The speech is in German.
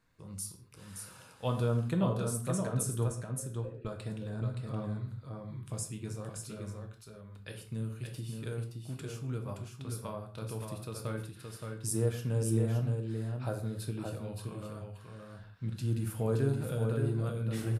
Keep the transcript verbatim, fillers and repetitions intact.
Und so. Und ähm, genau, das, und, das, genau Ganze das, das Ganze Doppler kennenlernen, kennenlernen ähm, was wie gesagt, was, wie gesagt ähm, echt eine richtig, echt eine richtig gute Schule war. Gute Schule das war. Da das durfte war, ich das, da halt, ich das halt sehr schnell sehr lernen. Schnell lernen. Hatte natürlich, hatte auch, natürlich äh, auch äh, mit dir die Freude, die Freude äh, da jemanden direkt